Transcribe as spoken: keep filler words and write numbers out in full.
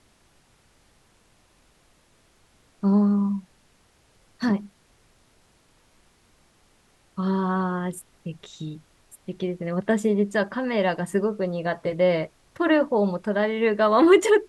ああ、はい。ああ、素敵。素敵ですね。私実はカメラがすごく苦手で、撮る方も撮られる側もちょっ